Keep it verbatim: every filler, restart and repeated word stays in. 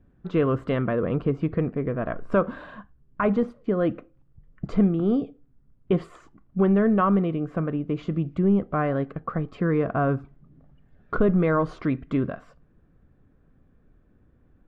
J-Lo stan, by the way, in case you couldn't figure that out. So I just feel like, to me, if when they're nominating somebody, they should be doing it by like a criteria of, could Meryl Streep do this?